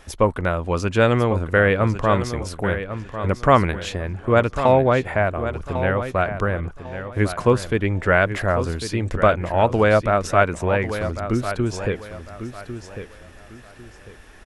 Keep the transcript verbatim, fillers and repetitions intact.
spoken of was a gentleman with a very unpromising squint and a prominent chin, who had a tall white hat on with a narrow flat brim, and whose close-fitting drab trousers seemed to button all the way up outside his legs from his boots to his hips.